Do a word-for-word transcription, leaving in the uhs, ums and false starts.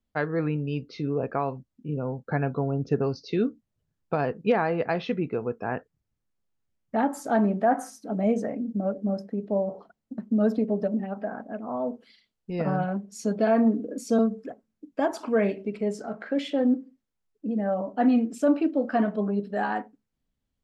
I really need to, like, I'll, you know, kind of go into those two. But yeah, I, I should be good with that. That's, I mean, that's amazing. Most, most people, most people don't have that at all. Yeah. Uh, so then, so th that's great, because a cushion, you know, I mean, some people kind of believe that